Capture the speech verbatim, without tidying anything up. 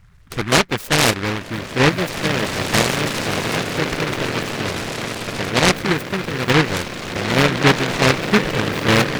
To not decide whether to save or save the moments and expectations of the show. And while she was thinking it over, the man who had been quite quick to the door